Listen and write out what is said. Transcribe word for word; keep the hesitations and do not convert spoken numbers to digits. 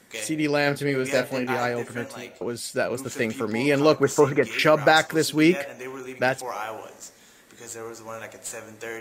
Okay. CeeDee Lamb to me was definitely the eye opener. Like, that was that was the thing for me. And look, we're supposed to get Chubb back this week. That's because there was one like at seven thirty.